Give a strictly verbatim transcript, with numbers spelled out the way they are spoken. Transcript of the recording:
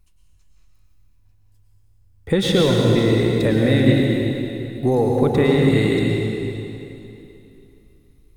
Pesho nde temmere goo potay e